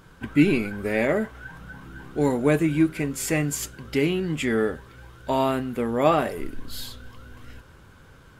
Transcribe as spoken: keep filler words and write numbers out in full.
being there, or whether you can sense danger on the rise.